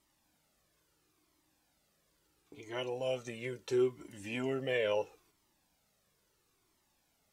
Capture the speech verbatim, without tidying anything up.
You gotta love the YouTube viewer mail.